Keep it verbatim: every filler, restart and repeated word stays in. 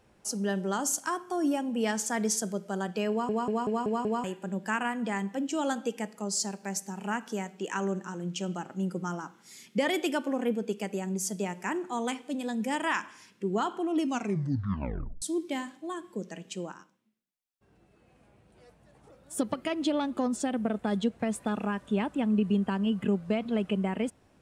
sembilan belas atau yang biasa disebut Baladewa, penukaran dan penjualan tiket konser pesta rakyat di alun-alun Jember Minggu malam. Dari tiga puluh ribu tiket yang disediakan oleh penyelenggara, dua puluh lima ribu sudah laku terjual. Sepekan jelang konser bertajuk Pesta Rakyat yang dibintangi grup band legendaris